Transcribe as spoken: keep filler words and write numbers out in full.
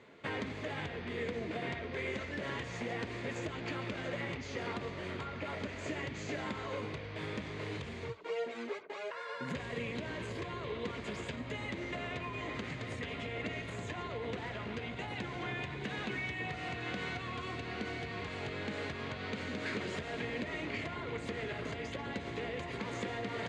February of last year, it's not confidential, I've got potential. Ready, let's roll on to something new, taking its toll and I'm leaving without you. Cause heaven ain't close in a place like this.